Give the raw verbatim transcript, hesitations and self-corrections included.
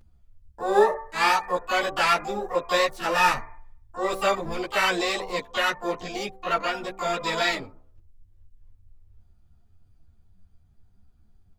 ओ आ ओकर दादू ओतय छलाह। ओ सब हुनका लेल एकटा कोठलीक प्रबंध क' देलनि।